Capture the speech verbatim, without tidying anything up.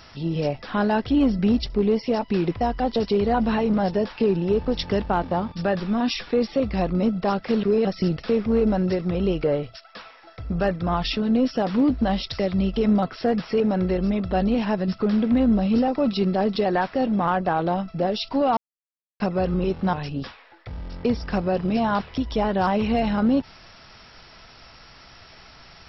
ही है। हालांकि इस बीच पुलिस या पीड़िता का चचेरा भाई मदद के लिए कुछ कर पाता, बदमाश फिर से घर में दाखिल हुए, घसीटते हुए मंदिर में ले गए। बदमाशों ने सबूत नष्ट करने के मकसद से मंदिर में बने हवन कुंड में महिला को जिंदा जलाकर मार डाला। दर्शकों, खबर में इतना ही। इस खबर में आपकी क्या राय है, हमें